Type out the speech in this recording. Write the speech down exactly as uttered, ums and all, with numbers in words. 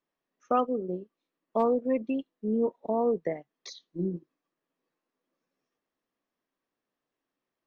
Probably already knew all that.